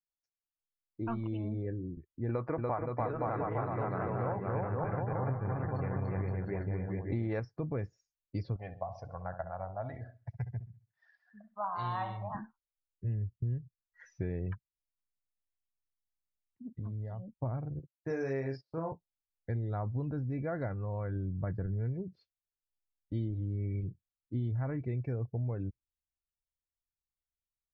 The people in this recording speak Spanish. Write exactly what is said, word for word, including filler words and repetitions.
Ok. Y el, y el otro partido también no ganó, y esto pues hizo que el Barcelona ganara la liga. Y, Vaya. ujú, sí, y Ok. aparte de eso, en la Bundesliga ganó el Bayern Múnich y, y Harry Kane quedó como el